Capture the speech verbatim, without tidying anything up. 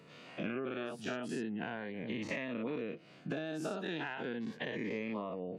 and everyone else jumped in and with it. Then something happened at the game level.